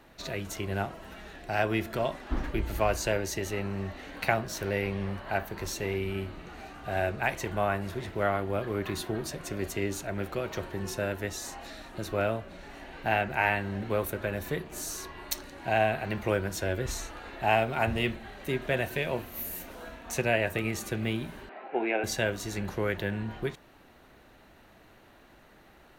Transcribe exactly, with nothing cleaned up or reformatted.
eighteen and up. Uh, we've got we provide services in counselling, advocacy, um, Active Minds, which is where I work, where we do sports activities, and we've got a drop-in service as well, um, and welfare benefits, uh, and employment service. Um, and the the benefit of today, I think, is to meet all the other services in Croydon, which